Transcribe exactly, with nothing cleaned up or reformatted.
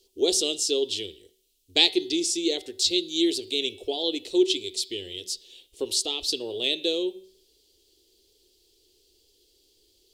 Wes Unseld Junior Back in D C after ten years of gaining quality coaching experience from stops in Orlando,